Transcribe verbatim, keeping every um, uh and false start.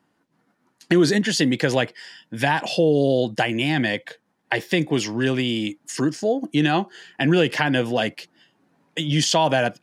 it was interesting because like that whole dynamic, I think, was really fruitful, you know, and really kind of like you saw that